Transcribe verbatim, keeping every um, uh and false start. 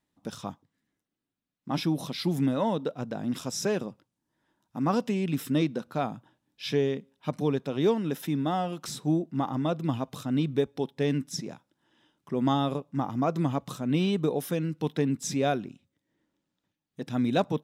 מהפכה. משהו חשוב מאוד עדיין חסר. אמרתי לפני דקה שהפרולטריון לפי מרקס הוא מעמד מהפכני בפוטנציה. כלומר, מעמד מהפכני באופן פוטנציאלי. את המילה פוטנציאלי